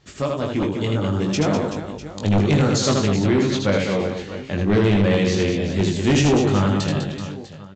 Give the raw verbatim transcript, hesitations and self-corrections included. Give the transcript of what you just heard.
felt like you were in on the joke, and you were in on something really special and really amazing, and his visual content